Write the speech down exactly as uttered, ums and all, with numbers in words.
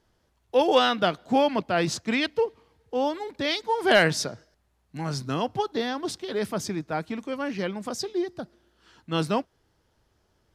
Ou anda como está escrito, ou não tem conversa. Nós não podemos querer facilitar aquilo que o Evangelho não facilita. Nós não